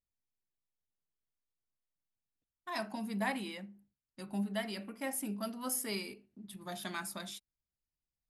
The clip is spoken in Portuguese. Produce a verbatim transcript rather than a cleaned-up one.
Ah, eu convidaria. Eu convidaria, porque assim, quando você, tipo, vai chamar a sua